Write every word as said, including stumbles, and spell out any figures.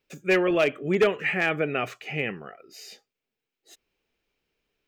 they were like, we don't have enough cameras.